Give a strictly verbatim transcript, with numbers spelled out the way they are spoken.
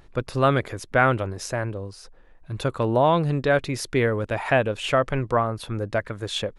but Telemachus bound on his sandals, and took a long and doughty spear with a head of sharpened bronze from the deck of the ship.